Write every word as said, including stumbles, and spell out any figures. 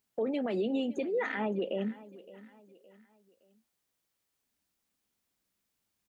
Ủa nhưng mà diễn viên chính là ai vậy em?